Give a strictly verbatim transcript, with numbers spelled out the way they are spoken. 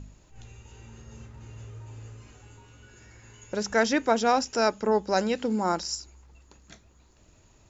расскажи пожалуйста про планету марс